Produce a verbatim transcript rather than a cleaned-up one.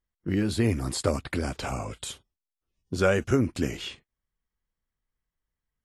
Wir sehen uns dort, Glatthaut. Sei pünktlich.